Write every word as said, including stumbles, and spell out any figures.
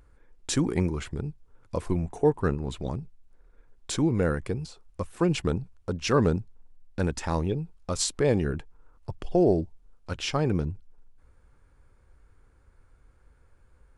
two Englishmen, of whom Corcoran was one, two Americans, a Frenchman, a German, an Italian, a Spaniard, a Pole, a Chinaman,